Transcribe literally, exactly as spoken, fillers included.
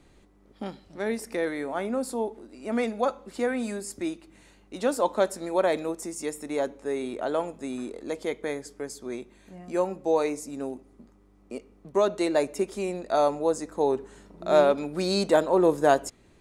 Hmm, very scary. And you know, so, I mean, what hearing you speak, it just occurred to me what I noticed yesterday at the, along the Lekki-Epe Expressway. Yeah. Young boys, you know, broad daylight, taking, um, what's it called, um, weed and all of that.